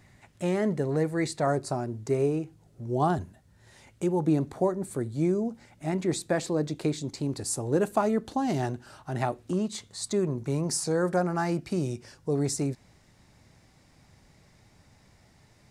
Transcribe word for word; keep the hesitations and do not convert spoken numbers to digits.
and delivery starts on day one. It will be important for you and your special education team to solidify your plan on how each student being served on an I E P will receive